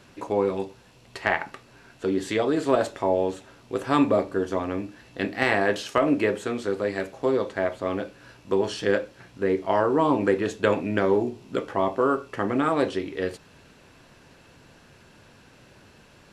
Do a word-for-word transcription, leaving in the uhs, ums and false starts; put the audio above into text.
coil tap. So you see all these Les Pauls with humbuckers on them, and ads from Gibson says they have coil taps on it. Bullshit. They are wrong. They just don't know the proper terminology. It's